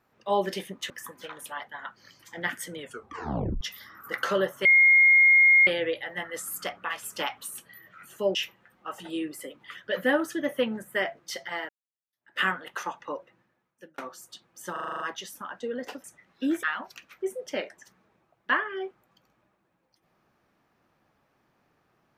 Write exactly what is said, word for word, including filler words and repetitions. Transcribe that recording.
all the different tricks and things like that. Anatomy of approach, the colour theory, and then the step-by-steps full of using. But those were the things that um, apparently crop up the most. So I just thought I'd do a little easy now, isn't it? Bye.